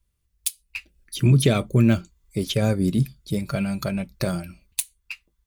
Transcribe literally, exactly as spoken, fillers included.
Kimu kyakuna ekyabiri kyenkanankana ttaano.